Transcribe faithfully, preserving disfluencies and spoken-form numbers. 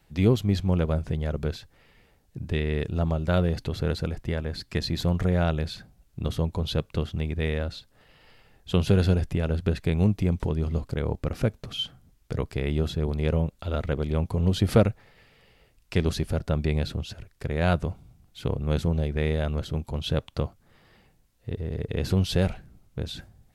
Dios mismo le va a enseñar, ¿ves?, de la maldad de estos seres celestiales, que si son reales, no son conceptos ni ideas. Son seres celestiales, ves, que en un tiempo Dios los creó perfectos, pero que ellos se unieron a la rebelión con Lucifer, que Lucifer también es un ser creado. So, no es una idea, no es un concepto, eh, es un ser, ¿ves?